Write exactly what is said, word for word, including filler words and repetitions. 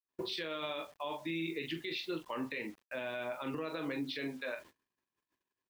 uh, of the educational content. Uh, Anuradha mentioned uh,